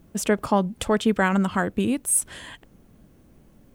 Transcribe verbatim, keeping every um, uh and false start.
a strip called Torchy Brown and the Heartbeats.